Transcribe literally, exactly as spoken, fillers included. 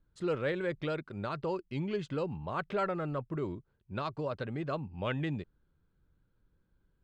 అసలు railway clerk నాతో ఇంగ్లీష్లో మాట్లాడనన్నప్పుడు నాకు అతడి మీద మండింది.